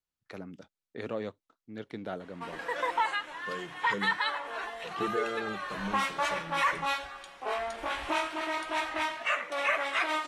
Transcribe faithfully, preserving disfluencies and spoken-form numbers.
الكلام ده. ايه رايك نركن ده على جنب؟ طيب حلو كده، طمنت.